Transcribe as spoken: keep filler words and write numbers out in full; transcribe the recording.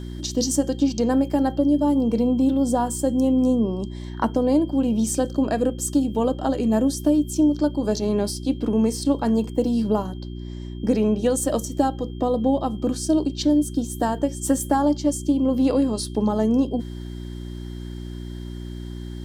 čtyři se totiž dynamika naplňování Green Dealu zásadně mění. A to nejen kvůli výsledkům evropských voleb, ale i narůstajícímu tlaku veřejnosti, průmyslu a některých vlád. Green Deal se ocitá pod palbou a v Bruselu i členských státech se stále častěji mluví o jeho zpomalení,